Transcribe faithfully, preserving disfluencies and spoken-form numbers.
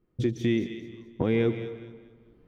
ọchịchị onye